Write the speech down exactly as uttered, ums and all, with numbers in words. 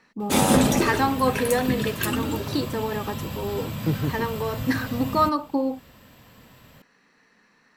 뭐 자전거 빌렸는데 자전거 키 잊어버려가지고 자전거 묶어놓고